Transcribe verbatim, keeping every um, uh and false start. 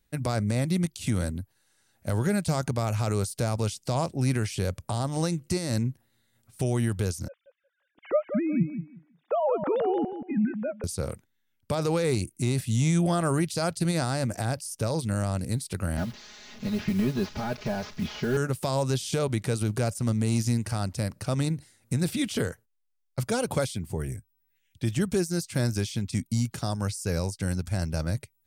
and by Mandy McEwen, and we're going to talk about how to establish thought leadership on LinkedIn for your business. Episode. By the way, if you want to reach out to me, I am at Stelzner on Instagram. And if you're new to this podcast, be sure to follow this show because we've got some amazing content coming in the future. I've got a question for you. Did your business transition to e-commerce sales during the pandemic?